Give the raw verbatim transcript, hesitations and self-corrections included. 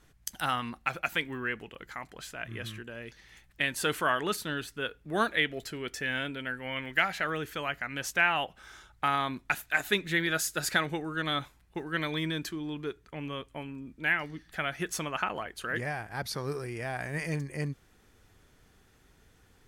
um, I, I think we were able to accomplish that mm-hmm. yesterday. And so for our listeners that weren't able to attend and are going, well, gosh, I really feel like I missed out. Um, I, I think, Jamie, that's that's kind of what we're gonna what we're gonna lean into a little bit on the on now. We kind of hit some of the highlights, right? Yeah, absolutely, yeah, and and. and